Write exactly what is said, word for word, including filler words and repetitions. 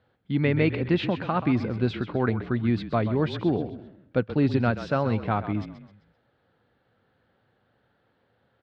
You may make additional copies of this recording for use by your school, but please do not sell any copies.